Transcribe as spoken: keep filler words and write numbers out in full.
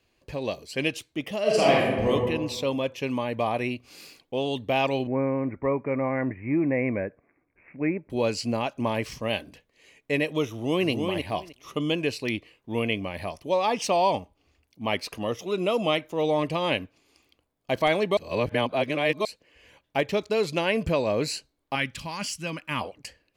pillows. And it's because I've broken so much in my body, old battle wounds, broken arms, you name it. Sleep was not my friend. And it was ruining, ruining my health, ruining. tremendously ruining my health. Well, I saw Mike's commercial, didn't know Mike for a long time. I finally broke I took those nine pillows, I tossed them out.